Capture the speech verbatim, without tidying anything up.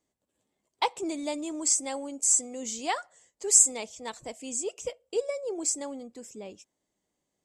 Akken llan imusnawen n tesnujya, tussnakt neɣ tafizikt, i llan imusnawen n tutlayt.